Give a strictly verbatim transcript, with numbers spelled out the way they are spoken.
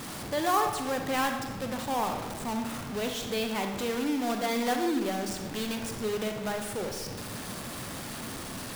The lords repaired to the hall, from which they had during more than eleven years been excluded by force.